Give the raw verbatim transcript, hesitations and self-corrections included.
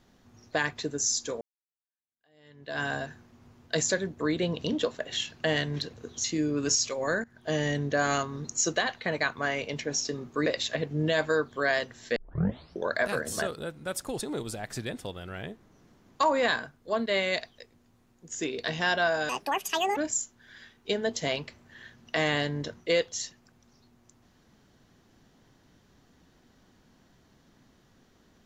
back to the store, and uh, I started breeding angelfish and to the store, and um, so that kind of got my interest in breeding fish. I had never bred fish before ever that's in my so, that, That's cool. I assume it was accidental then, right? Oh yeah. One day, let's see, I had a uh, dwarf tiger lotus in the tank, and it